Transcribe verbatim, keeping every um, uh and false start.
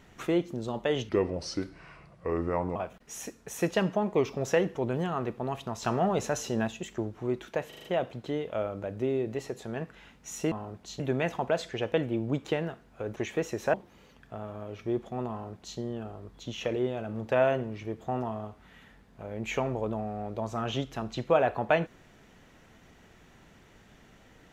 fait qui nous empêche d'avancer euh, vers nous. Bref. Septième point que je conseille pour devenir indépendant financièrement, et ça c'est une astuce que vous pouvez tout à fait appliquer euh, bah, dès, dès cette semaine, c'est de mettre en place ce que j'appelle des week-ends. Euh, ce que je fais, c'est ça. Euh, je vais prendre un petit, un petit chalet à la montagne, ou je vais prendre euh, une chambre dans, dans un gîte un petit peu à la campagne.